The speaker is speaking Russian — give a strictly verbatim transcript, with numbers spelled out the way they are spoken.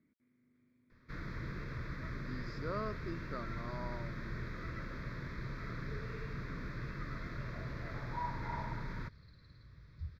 Десятый канал.